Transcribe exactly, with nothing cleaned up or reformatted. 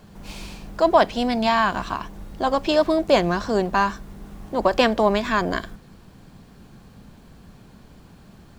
ก็บทพี่มันยากอะค่ะแล้วก็พี่ก็เพิ่งเปลี่ยนเมื่อคืนปะหนูก็เตรียมตัวไม่ทันอะ